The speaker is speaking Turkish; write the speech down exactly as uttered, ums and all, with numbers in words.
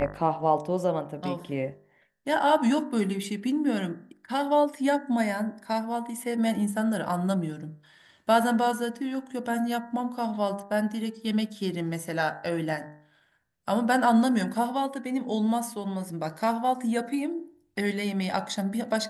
E, kahvaltı o zaman tabii Of. ki. Ya abi yok böyle bir şey bilmiyorum. Kahvaltı yapmayan, kahvaltıyı sevmeyen insanları anlamıyorum. Bazen bazıları diyor yok yok ben yapmam kahvaltı. Ben direkt yemek yerim mesela öğlen. Ama ben anlamıyorum. Kahvaltı benim olmazsa olmazım. Bak kahvaltı yapayım öğle yemeği akşam bir başka